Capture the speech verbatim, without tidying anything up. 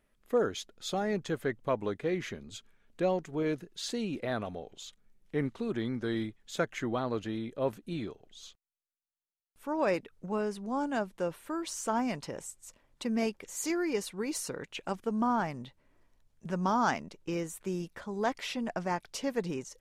First, scientific publications dealt with sea animals, including the sexuality of eels. Freud was one of the first scientists to make serious research of the mind. The mind is the collection of activities